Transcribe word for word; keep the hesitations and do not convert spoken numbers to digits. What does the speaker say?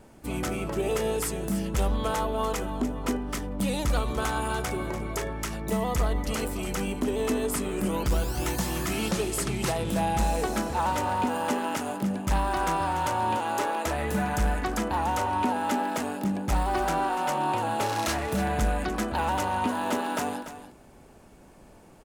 We we praise you, number one, king of my heart. Nobody fi replace you, nobody fi replace you like like ah ah like like ah ah like like ah.